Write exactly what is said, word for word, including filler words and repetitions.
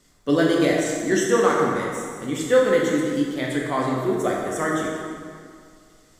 But let me guess, you're still not convinced, and you're still going to choose to eat cancer-causing foods like this, aren't you?